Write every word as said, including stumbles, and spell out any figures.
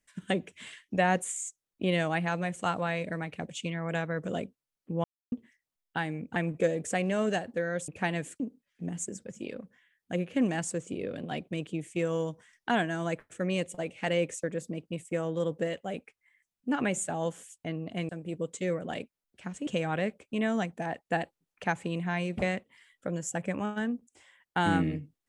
Like that's, you know, I have my flat white or my cappuccino or whatever, but like one, I'm, I'm good. Cause I know that there are some kind of messes with you. Like it can mess with you and like make you feel, I don't know, like for me, it's like headaches or just make me feel a little bit like not myself. And, and some people too are like caffeine chaotic, you know, like that, that caffeine high you get from the second one. Um, mm.